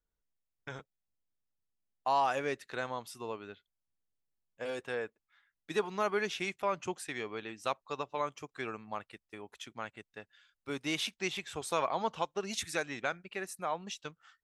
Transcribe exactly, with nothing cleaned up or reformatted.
Aa evet, kremamsı da olabilir. Evet evet. Bir de bunlar böyle şeyi falan çok seviyor. Böyle Zapkada falan çok görüyorum markette, o küçük markette. Böyle değişik değişik soslar var ama tatları hiç güzel değil. Ben bir keresinde almıştım.